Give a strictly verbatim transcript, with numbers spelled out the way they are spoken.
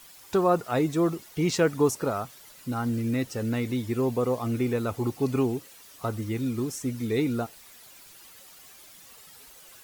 ಇಷ್ಟವಾದ I Jod tea ಶರ್ಟ್ಗೋಸ್ಕರ ನಾನು ನಿನ್ನೆ ಚೆನ್ನೈಲಿ ಇರೋ ಬರೋ ಅಂಗಡಿಲೆಲ್ಲ ಹುಡುಕಿದ್ರೂ ಅದು ಎಲ್ಲೂ ಸಿಗಲೇ ಇಲ್ಲ.